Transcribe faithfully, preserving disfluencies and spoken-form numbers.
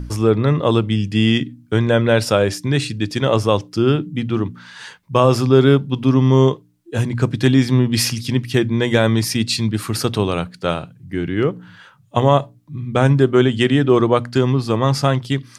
Bazılarının alabildiği önlemler sayesinde şiddetini azalttığı bir durum. Bazıları bu durumu hani kapitalizmin bir silkinip kendine gelmesi için bir fırsat olarak da görüyor. Ama ben de böyle geriye doğru baktığımız zaman sanki